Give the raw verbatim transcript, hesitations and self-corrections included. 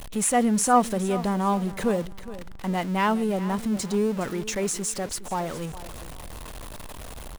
He said himself that he had done all he could, and that now he had nothing to do but retrace his steps quietly.